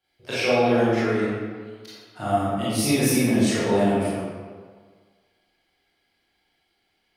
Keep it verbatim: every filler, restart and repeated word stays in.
the shoulder injury. Um, and you see this even in Triple A.